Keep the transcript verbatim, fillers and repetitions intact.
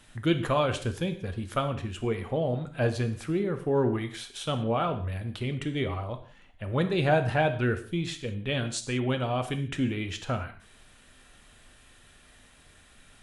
Good cause to think that he found his way home, as in three or four weeks some wild men came to the isle, and when they had had their feast and dance, they went off in two days' time.